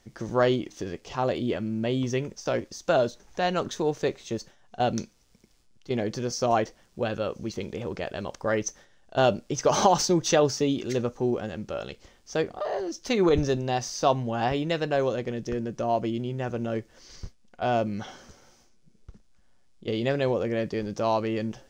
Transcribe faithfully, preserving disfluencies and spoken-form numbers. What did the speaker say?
great. Physicality, amazing. So Spurs, their next four fixtures, um, you know, to decide whether we think that he'll get them upgrades. Um, he's got Arsenal, Chelsea, Liverpool, and then Burnley. So uh, there's two wins in there somewhere. You never know what they're going to do in the derby, and you never know. Um, yeah, you never know what they're going to do in the derby, and